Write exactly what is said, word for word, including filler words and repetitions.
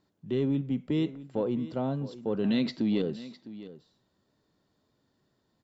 They will be paid for in tranches for the next two years.